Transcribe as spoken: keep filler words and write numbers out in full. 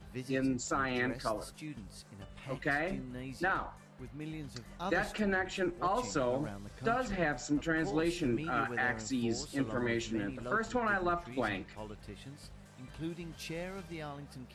in cyan color. Students in a okay? Now, with millions of other that connection also does have some translation uh, axes information in it. The first one I left blank. Politicians, including chair of the Arlington